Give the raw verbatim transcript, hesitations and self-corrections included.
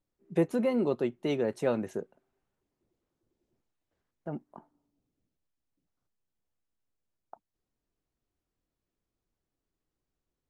別言語と言っていいぐらい違うんです。でも